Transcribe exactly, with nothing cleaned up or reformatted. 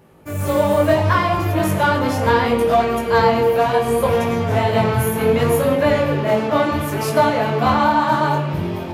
So beeinflusst war mich Neid und Eifersucht, wer lässt sie mir zum Willen und sind steuerbar.